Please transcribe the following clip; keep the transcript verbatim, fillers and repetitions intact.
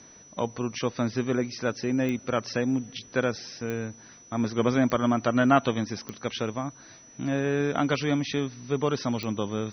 Oprócz ofensywy legislacyjnej i prac Sejmu, teraz mamy zgromadzenie parlamentarne NATO, więc jest krótka przerwa. Angażujemy się w wybory samorządowe.